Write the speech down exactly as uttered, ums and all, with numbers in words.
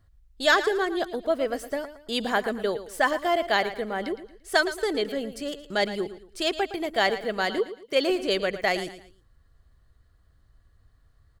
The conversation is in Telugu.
యాజమాన్య ఉపవ్యవస్థ ఈ భాగంలో సహకార కార్యక్రమాలు, సంస్థ నిర్వహించే మరియు చేపట్టిన కార్యక్రమాలు తెలియజేయబడతాయి.